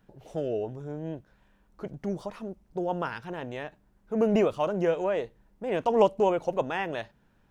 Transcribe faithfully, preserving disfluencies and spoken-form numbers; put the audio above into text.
โหมึงคือดูเขาทำตัวหมาขนาดเนี้ยคือมึงดีกว่าเขาตั้งเยอะเว้ยไม่เดี๋ยวต้องลดตัวไปคบกับแม่งเลย